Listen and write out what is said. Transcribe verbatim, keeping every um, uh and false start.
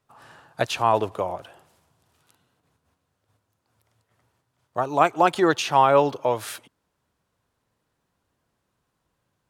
a child of God. Right? Like, like you're a child of